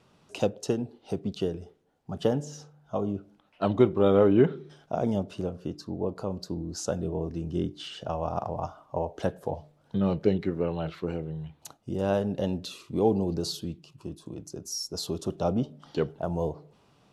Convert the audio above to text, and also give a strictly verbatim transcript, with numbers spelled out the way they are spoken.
Captain Happy Jelly. My chance, how are you? I'm good, brother. How are you? I'm happy to welcome to Sunday World Engage, our our our platform. No, thank you very much for having me. Yeah, and, and we all know this week it's it's the Soweto Derby. Yep. And well,